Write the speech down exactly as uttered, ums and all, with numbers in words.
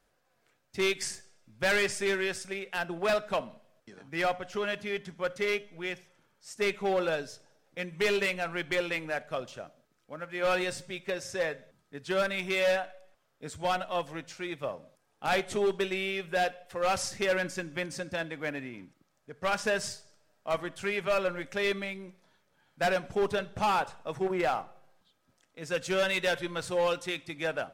takes very seriously and welcome the opportunity to partake with stakeholders in building and rebuilding that culture. One of the earlier speakers said, the journey here is one of retrieval. I too believe that for us here in Saint Vincent and the Grenadines, the process of retrieval and reclaiming that important part of who we are is a journey that we must all take together.